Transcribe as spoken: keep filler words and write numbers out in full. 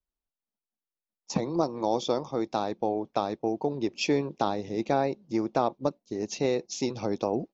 請問我想去大埔大埔工業邨大喜街要搭乜嘢車先去到